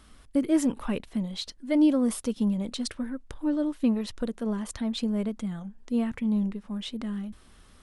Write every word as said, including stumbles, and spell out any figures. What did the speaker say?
It isn't quite finished. The needle is sticking in it just where her poor little fingers put it the last time she laid it down, the afternoon before she died.